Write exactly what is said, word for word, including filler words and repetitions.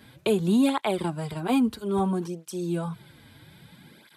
Elia era veramente un uomo di Dio.